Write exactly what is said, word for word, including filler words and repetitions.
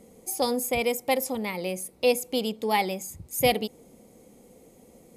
Son seres personales, espirituales, serviciales.